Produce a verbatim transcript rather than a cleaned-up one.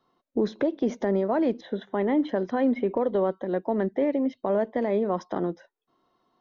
Usbekistani valitsus Financial Timesi korduvatele kommenteerimispalvetele ei vastanud.